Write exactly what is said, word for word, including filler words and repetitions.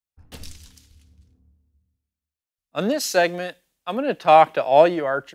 On this segment, I'm going to talk to all you archers